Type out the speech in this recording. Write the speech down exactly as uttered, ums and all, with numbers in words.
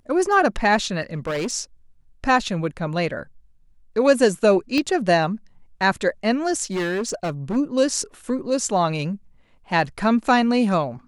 It was not a passionate embrace. Passion would come later. It was as though each of them, after endless years of bootless, fruitless longing, had come finally home.